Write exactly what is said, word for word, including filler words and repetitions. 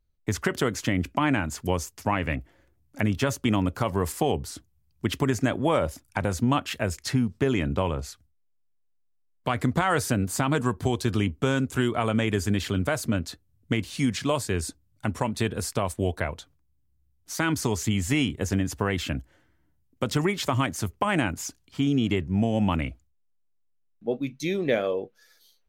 His crypto exchange Binance was thriving, and he'd just been on the cover of Forbes, which put his net worth at as much as two billion dollars. By comparison, Sam had reportedly burned through Alameda's initial investment, made huge losses, and prompted a staff walkout. Sam saw C Z as an inspiration, but to reach the heights of Binance, he needed more money. What we do know